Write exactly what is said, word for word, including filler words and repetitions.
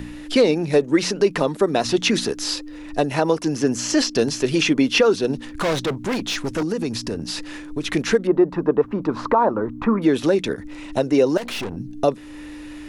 King had recently come from Massachusetts, and Hamilton's insistence that he should be chosen caused a breach with the Livingstons, which contributed to the defeat of Schuyler two years later and the election of